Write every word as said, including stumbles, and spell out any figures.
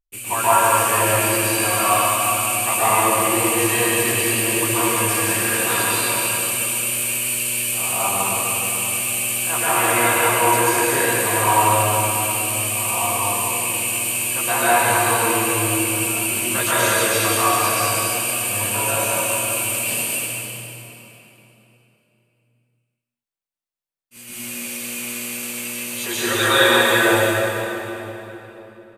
part of